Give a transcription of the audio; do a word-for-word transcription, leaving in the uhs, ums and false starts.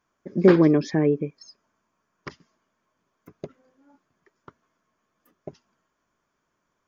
de Buenos Aires.